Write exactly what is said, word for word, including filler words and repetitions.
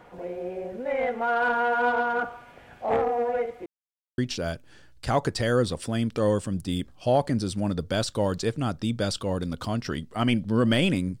Reach that. Calcaterra is a flamethrower from deep. Hawkins is one of the best guards, if not the best guard in the country. I mean, remaining